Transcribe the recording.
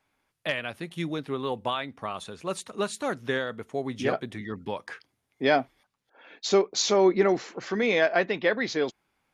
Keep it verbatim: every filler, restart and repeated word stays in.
And I think you went through a little buying process. Let's let's start there before we jump yeah. into your book. Yeah. So so you know, for, for me, I, I think every sales